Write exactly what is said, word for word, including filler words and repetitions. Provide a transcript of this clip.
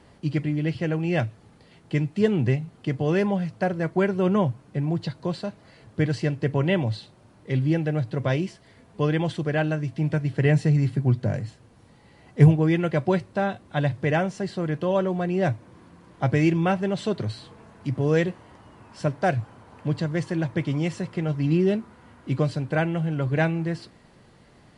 y que privilegia la unidad, que entiende que podemos estar de acuerdo o no en muchas cosas, pero si anteponemos el bien de nuestro país, podremos superar las distintas diferencias y dificultades. Es un gobierno que apuesta a la esperanza y sobre todo a la humanidad, a pedir más de nosotros y poder saltar muchas veces las pequeñeces que nos dividen y concentrarnos en los grandes